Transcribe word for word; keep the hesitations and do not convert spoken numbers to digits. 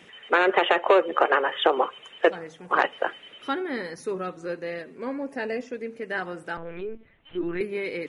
منم تشکر میکنم از شما. خانم سهراب زاده، ما مطلع شدیم که دوازدهمین دوره